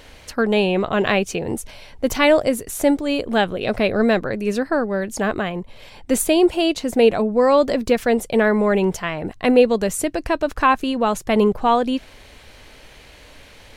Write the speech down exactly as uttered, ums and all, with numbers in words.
It's her name on iTunes. The title is Simply Lovely. Okay, remember, these are her words, not mine. The same page has made a world of difference in our morning time. I'm able to sip a cup of coffee while spending quality